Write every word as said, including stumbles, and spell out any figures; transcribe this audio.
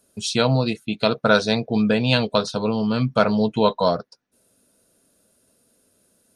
renunciar o modificar el present conveni en qualsevol moment per mutu acord.